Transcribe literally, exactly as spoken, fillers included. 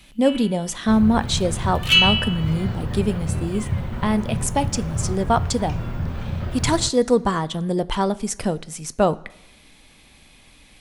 Nobody knows how much she has helped Malcolm and me by giving us these and expecting us to live up to them. He touched a little badge on the lapel of his coat as he spoke.